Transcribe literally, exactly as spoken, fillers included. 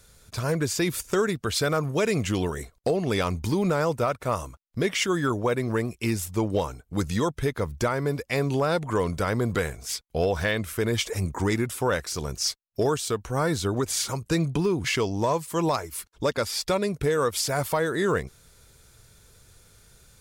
Time to save thirty percent on wedding jewelry, only on Blue Nile dot com. Make sure your wedding ring is the one with your pick of diamond and lab-grown diamond bands, all hand-finished and graded for excellence. Or surprise her with something blue she'll love for life, like a stunning pair of sapphire earrings.